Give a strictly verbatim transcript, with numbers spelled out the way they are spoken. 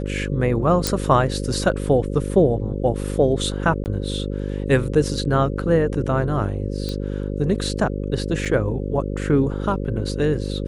which may well suffice to set forth the form of false happiness. If this is now clear to thine eyes, the next step is to show what true happiness is.